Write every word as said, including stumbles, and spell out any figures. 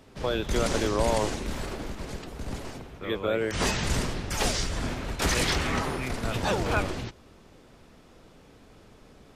Probably just do what I do wrong to get better.